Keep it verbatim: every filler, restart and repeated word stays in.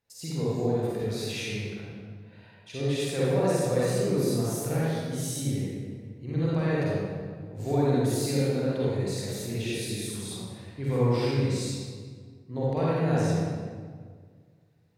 Сила воина в первосвященника. Человеческая власть базируется на страхе и силе. Именно поэтому воины усердно готовились ко встрече с Иисусом и вооружились. Но пали на землю.